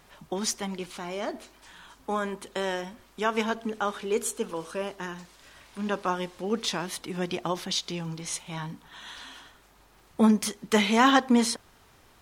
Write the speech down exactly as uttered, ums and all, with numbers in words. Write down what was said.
Ostern gefeiert. Und äh, ja, wir hatten auch letzte Woche eine wunderbare Botschaft über die Auferstehung des Herrn. Und der Herr hat mir